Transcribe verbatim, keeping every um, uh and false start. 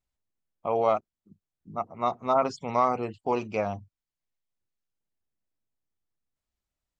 هو ن- ن- نهر اسمه نهر الفولجا.